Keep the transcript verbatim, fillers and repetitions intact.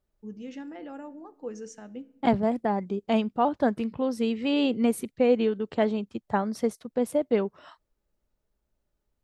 por dia já melhora alguma coisa, sabe? É verdade, é importante, inclusive nesse período que a gente tá, não sei se tu percebeu,